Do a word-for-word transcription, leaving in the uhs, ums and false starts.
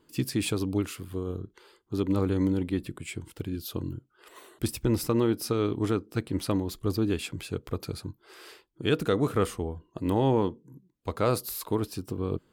Инвестиции сейчас больше в возобновляемую энергетику, чем в традиционную. Постепенно становится уже таким самовоспроизводящимся процессом. И это как бы хорошо, но пока скорость этого